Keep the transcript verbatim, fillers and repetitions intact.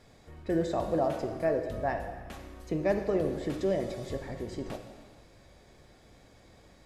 这就少不了井盖的存在。井盖的作用是遮掩城市排水系统。